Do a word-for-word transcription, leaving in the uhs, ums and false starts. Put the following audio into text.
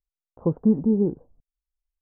troskyldighed.